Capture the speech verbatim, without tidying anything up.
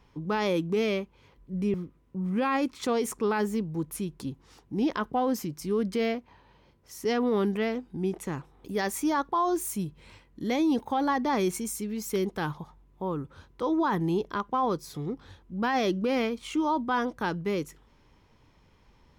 gba ẹ̀gbẹ́ The Right Choice Classic Boutique ní apá òsì tí ó jẹ́ seven hundred mítà. Yà sí apá òsì lẹ́yìn Kọ́ládàísí Civic Center Hall tó wà ní apá ọ̀tún. Gba ẹ̀gbẹ́ Sure Bank Bet